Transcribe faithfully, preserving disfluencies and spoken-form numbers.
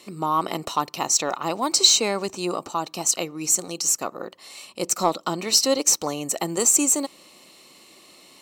mom and podcaster, I want to share with you a podcast I recently discovered. It's called Understood Explains, and this season